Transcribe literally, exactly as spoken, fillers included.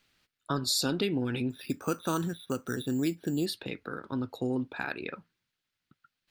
On Sunday mornings he puts on his slippers and reads the newspaper on the cold patio.